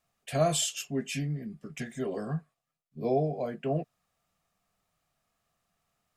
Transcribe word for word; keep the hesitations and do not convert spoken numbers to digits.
Task switching in particular, though I don't